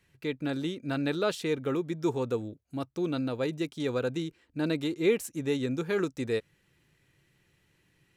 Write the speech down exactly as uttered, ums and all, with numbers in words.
ಮಾರ್ಕೆಟ್ನಲ್ಲಿ ನನ್ನೆಲ್ಲಾ ಷೇರ್ಗಳು ಬಿದ್ದುಹೋದವು ಮತ್ತು ನನ್ನ ವೈದ್ಯಕೀಯ ವರದಿ ನನಗೆ ಏಡ್ಸ್ ಇದೆ ಎಂದು ಹೇಳುತ್ತಿದೆ.